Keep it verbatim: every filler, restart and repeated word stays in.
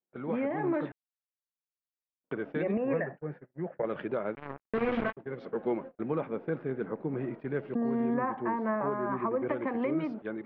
الواحد منهم جميلة. يخفى على الخداع هذا في نفس الحكومة. الملاحظة الثالثة، هذه الحكومة هي ائتلاف لقوى اليمين بتونس. لا أنا حاولت أكلمك يعني